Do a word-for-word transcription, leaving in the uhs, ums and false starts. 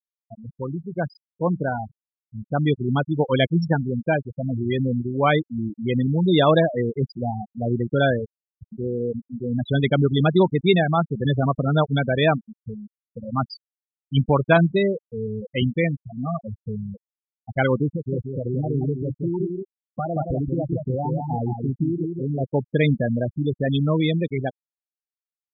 políticas contra el cambio climático o la crisis ambiental que estamos viviendo en Uruguay y, y en el mundo, y ahora eh, es la, la directora de, de, de Nacional de Cambio Climático, que tiene además, que tenés además, Fernanda, una tarea eh, además importante eh, e intensa, ¿no? Este, a cargo tuyo, que es coordinar el Grupo Sur para las políticas que se van a discutir en la COP treinta en Brasil este año en noviembre, que es la